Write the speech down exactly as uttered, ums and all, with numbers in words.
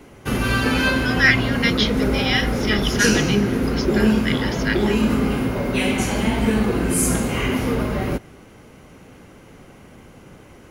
Un hogar y una chimenea se alzaban en un costado de la sala.